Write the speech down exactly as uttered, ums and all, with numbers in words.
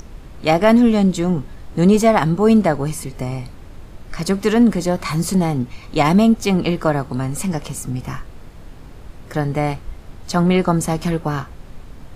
야간 훈련 중 눈이 잘 안 보인다고 했을 때 가족들은 그저 단순한 야맹증일 거라고만 생각했습니다. 그런데 정밀 검사 결과